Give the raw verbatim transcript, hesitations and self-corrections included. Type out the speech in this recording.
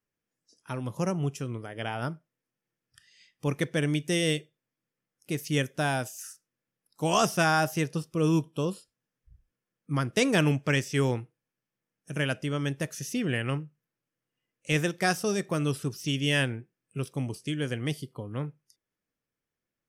a lo mejor a muchos nos agrada, porque permite que ciertas cosas, ciertos productos mantengan un precio relativamente accesible, ¿no? Es el caso de cuando subsidian los combustibles en México, ¿no?